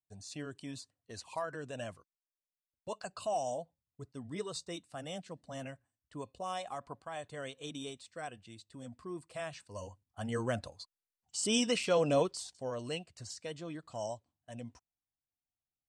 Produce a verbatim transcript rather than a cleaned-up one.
in Syracuse is harder than ever. Book a call with the Real Estate Financial Planner to apply our proprietary eighty-eight strategies to improve cash flow on your rentals. See the show notes for a link to schedule your call and improve.